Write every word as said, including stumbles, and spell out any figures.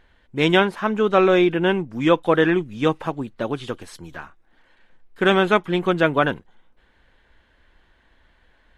매년 삼조 달러에 이르는 무역 거래를 위협하고 있다고 지적했습니다. 그러면서 블링컨 장관은